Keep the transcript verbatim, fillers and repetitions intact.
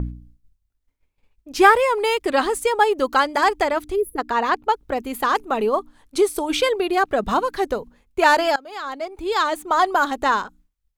જ્યારે અમને એક રહસ્યમય દુકાનદાર તરફથી સકારાત્મક પ્રતિસાદ મળ્યો, જે સોશિયલ મીડિયા પ્રભાવક હતો, ત્યારે અમે આનંદથી આસમાનમાં હતા.